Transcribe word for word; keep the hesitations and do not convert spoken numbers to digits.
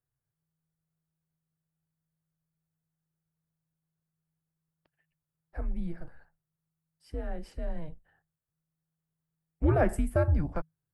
ทำดีค่ะใช่ใช่นี่หลายซีซั่นอยู่ค่ะ